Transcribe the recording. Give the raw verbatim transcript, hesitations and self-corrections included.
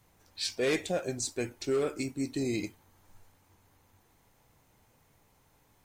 Später Inspekteur ebd.